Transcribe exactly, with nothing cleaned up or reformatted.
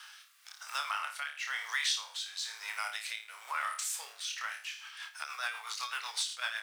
The manufacturing resources in the United Kingdom were at full stretch, and there was little spare